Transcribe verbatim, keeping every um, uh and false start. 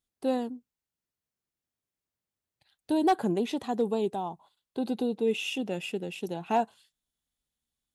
对。对，那肯定是它的味道。对对对对，是的是的是的，还有